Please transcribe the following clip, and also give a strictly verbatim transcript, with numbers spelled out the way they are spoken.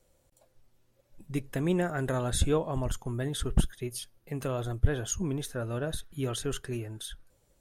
Dictamina en relació amb els convenis subscrits entre les empreses subministradores i els seus clients.